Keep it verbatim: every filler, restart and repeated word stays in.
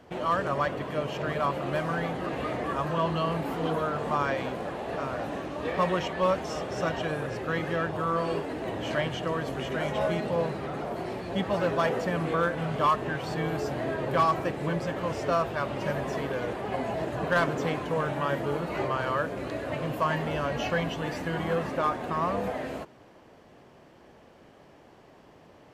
Art, I like to go straight off of memory. I'm well known for my uh, published books such as Graveyard Girl, Strange Stories for Strange People. People that like Tim Burton, Doctor Seuss, and gothic, whimsical stuff have a tendency to gravitate toward my booth and my art. You can find me on strangely studios dot com.